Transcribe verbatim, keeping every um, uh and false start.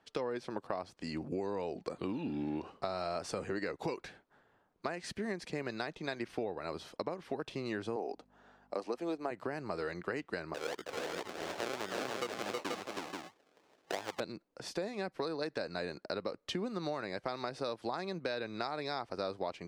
stories from across the world. Ooh. Uh, so here we go. Quote, my experience came in nineteen ninety-four when I was about fourteen years old. I was living with my grandmother and great-grandmother at the time. I had been staying up really late that night, and at about two in the morning, I found myself lying in bed and nodding off as I was watching